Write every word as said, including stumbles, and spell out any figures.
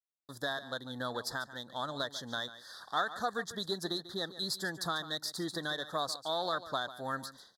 of that, letting you know what's happening on election night. Our coverage begins at eight p m Eastern Time next Tuesday night across all our platforms.